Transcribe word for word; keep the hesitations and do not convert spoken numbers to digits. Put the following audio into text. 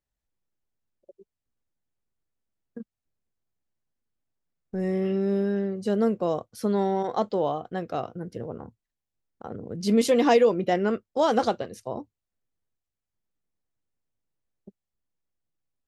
へえ、じゃあなんか、その後は、なんか、なんていうのかな。あの、事務所に入ろうみたいなのはなかったんですか？